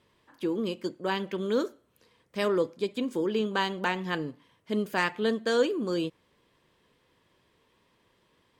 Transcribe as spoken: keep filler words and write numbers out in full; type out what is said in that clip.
chủ nghĩa cực đoan trong nước. Theo luật do chính phủ liên bang ban hành, hình phạt lên tới mười